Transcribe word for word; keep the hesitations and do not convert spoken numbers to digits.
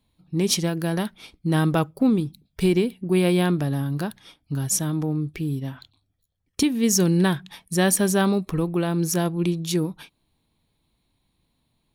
ne kiragala, namba kkumi Pele gwe yayambalanga ng'asamba omupiira. Ttivi zonna zaasazaamu pulogulaamu za bulijjo